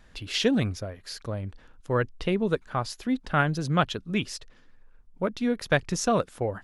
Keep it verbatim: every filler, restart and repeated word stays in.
Fifty shillings, I exclaimed, for a table that costs three times as much at least. What do you expect to sell it for?